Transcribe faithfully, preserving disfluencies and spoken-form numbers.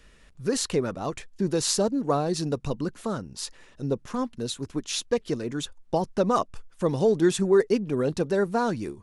This came about through the sudden rise in the public funds and the promptness with which speculators bought them up from holders who were ignorant of their value.